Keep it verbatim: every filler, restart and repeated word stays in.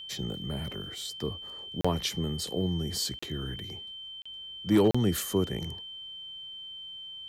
that matters, the watchman's only security, the only footing